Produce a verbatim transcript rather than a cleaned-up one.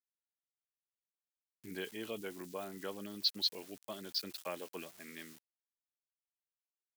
In der Ära der globalen Governance muss Europa eine zentrale Rolle einnehmen.